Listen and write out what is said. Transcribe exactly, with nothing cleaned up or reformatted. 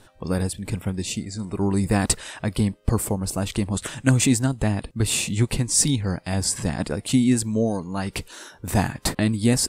Well, it has been confirmed that she isn't literally that, a game performer slash game host. No, she's not that, but she, you can see her as that. Like, she is more like that. And yes,